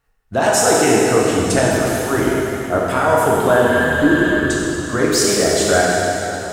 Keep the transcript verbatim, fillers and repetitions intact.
That's like getting Coaching ten for free. Our powerful blend of grapeseed extract,